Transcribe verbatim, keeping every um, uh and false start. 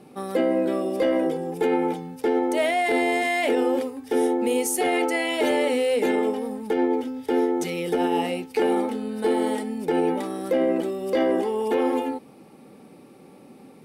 Deo, miser Deo, daylight come and me want go.